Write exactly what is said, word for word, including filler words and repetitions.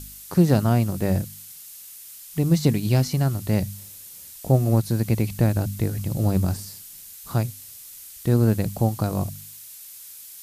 苦じゃないので、で、むしろ癒しなので、今後も続けていきたいなっていうふうに思います。はい。ということで、今回は